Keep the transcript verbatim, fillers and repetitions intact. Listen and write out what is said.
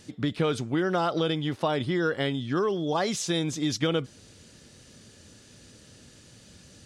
because we're not letting you fight here, and your license is going to